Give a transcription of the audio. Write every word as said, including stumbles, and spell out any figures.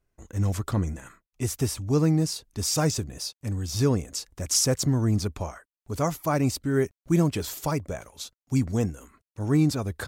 in overcoming them. It's this willingness, decisiveness, and resilience that sets Marines apart. With our fighting spirit, we don't just fight battles, we win them. Marines are the